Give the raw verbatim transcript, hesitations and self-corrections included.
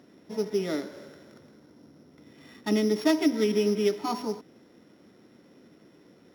of the earth. And in the second reading, the Apostle